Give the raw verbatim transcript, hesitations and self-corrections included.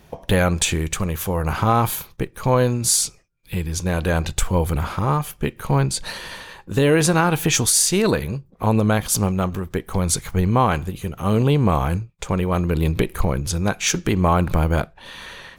down to twenty-four and a half Bitcoins. It is now down to twelve and a half Bitcoins. There is an artificial ceiling on the maximum number of Bitcoins that can be mined, that you can only mine twenty-one million Bitcoins, and that should be mined by about